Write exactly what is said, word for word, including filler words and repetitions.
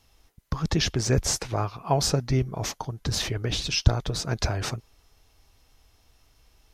Britisch besetzt war außerdem aufgrund des Vier-Mächte-Status ein Teil von